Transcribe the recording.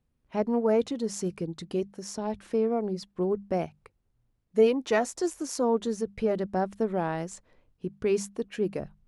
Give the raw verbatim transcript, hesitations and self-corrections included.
Hadden waited a second to get the sight fair on his broad back. Then, just as the soldiers appeared above the rise, he pressed the trigger.